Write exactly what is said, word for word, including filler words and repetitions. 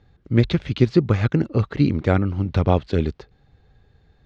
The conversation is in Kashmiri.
مےٚ چھےٚ فکر ز بہٕ ہیٚکہٕ نہٕ ٲخری امتحانن ہنٛد دباو ژٲلِتھ ۔